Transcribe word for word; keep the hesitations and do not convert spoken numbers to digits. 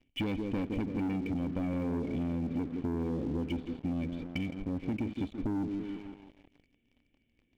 Just uh, click the link in my bio and look for Roger Snipes app, or I think it's just called